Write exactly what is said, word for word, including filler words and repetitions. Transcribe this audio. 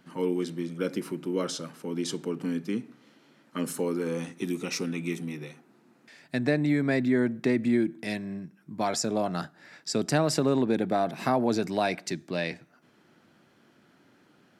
always be grateful to Warsaw for this opportunity and for the education they gave me there. And then you made your debut in Barcelona. So tell us a little bit about how was it like to play?